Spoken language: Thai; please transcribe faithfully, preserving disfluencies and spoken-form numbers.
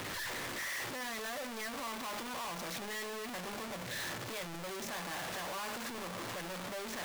ใช่แล้วอย่างเงี้ยพอพอต้องออกจากที่นั่นค่ะต้องก็แบบเปลี่ยนบริษัทอะแต่ว่าก็คือแบบเหมือนแบบบริษัท